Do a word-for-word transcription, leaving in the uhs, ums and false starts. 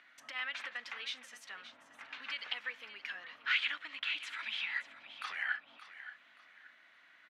Damaged the ventilation system. We did everything we could. I can open the gates from here. Clear.